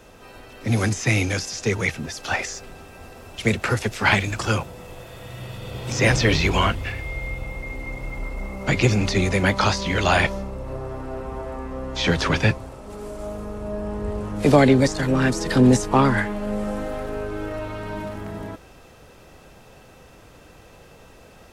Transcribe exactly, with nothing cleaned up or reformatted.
Anyone sane knows to stay away from this place. Which made it perfect for hiding the clue. These answers you want. If I give them to you, they might cost you your life. Sure it's worth it? We've already risked our lives to come this far.